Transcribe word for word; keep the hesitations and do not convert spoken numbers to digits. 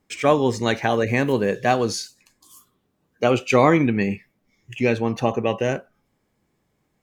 struggles and like how they handled it. That was that was jarring to me. Do you guys want to talk about that?